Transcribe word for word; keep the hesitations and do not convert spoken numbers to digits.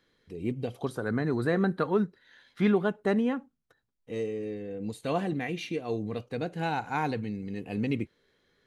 يبدأ في كورس ألماني. وزي ما انت قلت في لغات تانية آه، مستواها المعيشي او مرتباتها اعلى من من الالماني